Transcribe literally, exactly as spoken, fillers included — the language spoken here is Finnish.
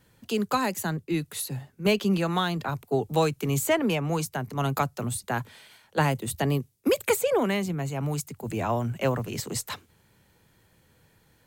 kahdeksan yksi, Making Your Mind Up, kun voitti, niin sen minä muistan, että mä olen katsonut sitä lähetystä. Niin mitkä sinun ensimmäisiä muistikuvia on Euroviisuista?